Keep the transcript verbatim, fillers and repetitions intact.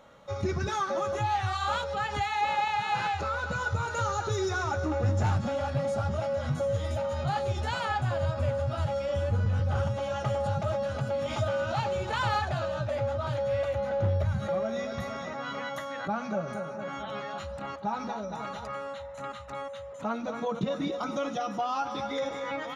मुझे आपने कादा बना दिया टूट जाने वाले सब अलीदार रबे कबर के टूट जाने वाले सब अलीदार रबे कबर के बाबाजी कंद कंद कंद कोठे दी अंदर जा बाहर डिगे